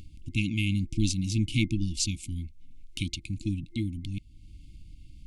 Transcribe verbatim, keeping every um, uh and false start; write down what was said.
But that man in prison is incapable of suffering, Keita concluded irritably.